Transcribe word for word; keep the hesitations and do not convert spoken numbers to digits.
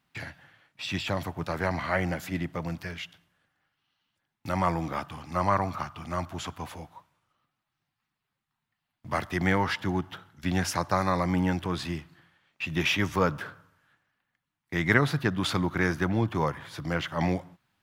Știți ce am făcut? Aveam haină firii pământești. N-am alungat-o, n-am aruncat-o, n-am pus-o pe foc. Bartimeu a știut, vine Satana la mine într-o zi și deși văd că e greu să te duci să lucrezi de multe ori, să mergi, am,